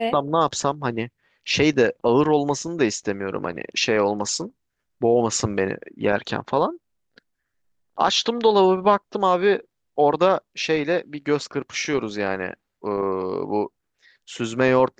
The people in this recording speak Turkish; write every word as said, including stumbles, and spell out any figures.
yapsam ne yapsam hani şey de ağır olmasını da istemiyorum hani şey olmasın. Boğmasın beni yerken falan. Açtım dolabı bir baktım abi orada şeyle bir göz kırpışıyoruz yani. Ee, bu süzme yoğurt